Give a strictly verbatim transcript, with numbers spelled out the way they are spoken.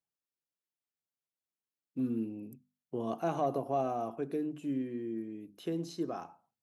嗯，我爱好的话会根据天气吧。